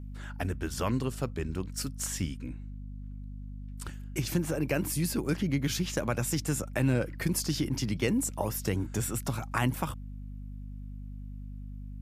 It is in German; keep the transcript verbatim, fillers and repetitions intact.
eine besondere Verbindung zu Ziegen. Ich finde es eine ganz süße, ulkige Geschichte, aber dass sich das eine künstliche Intelligenz ausdenkt, das ist doch einfach